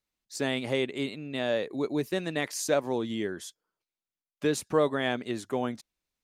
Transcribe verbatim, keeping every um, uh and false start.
saying, hey, in uh, w- within the next several years, this program is going to